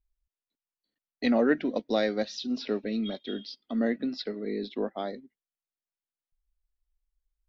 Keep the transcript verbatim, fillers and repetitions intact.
In order to apply Western surveying methods, American surveyors were hired.